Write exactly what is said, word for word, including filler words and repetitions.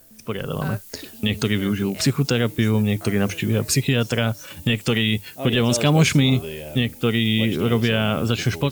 sporiadávame. Niektorí využijú psychoterapiu, niektorí navštívia psychiatra, niektorí chodia von s kamošmi, niektorí robia, začnú šport.